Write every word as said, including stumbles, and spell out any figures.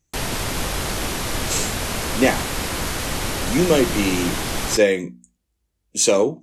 Now, you might be saying, so,